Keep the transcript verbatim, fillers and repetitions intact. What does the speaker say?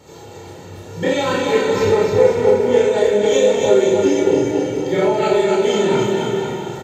Vean que nuestro pueblo pierda el miedo colectivo que ahora le domina.